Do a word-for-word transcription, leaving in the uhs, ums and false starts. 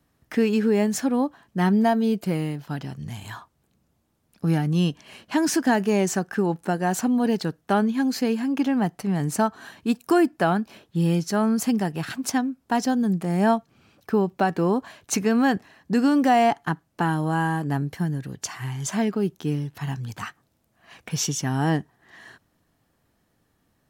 그 이후엔 서로 남남이 돼버렸네요. 우연히 향수 가게에서 그 오빠가 선물해줬던 향수의 향기를 맡으면서 잊고 있던 예전 생각에 한참 빠졌는데요. 그 오빠도 지금은 누군가의 아빠와 남편으로 잘 살고 있길 바랍니다. 그 시절